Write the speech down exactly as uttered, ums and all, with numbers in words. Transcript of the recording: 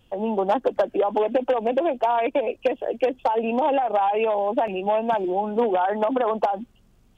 en ninguna expectativa, porque te prometo que cada vez que, que, que salimos de la radio o salimos en algún lugar nos preguntan,